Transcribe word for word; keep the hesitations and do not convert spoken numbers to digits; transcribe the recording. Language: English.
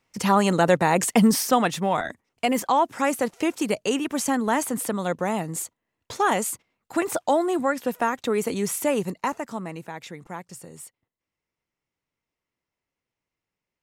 Italian leather bags, and so much more. And is all priced at fifty to eighty percent less than similar brands. Plus, Quince only works with factories that use safe and ethical manufacturing practices.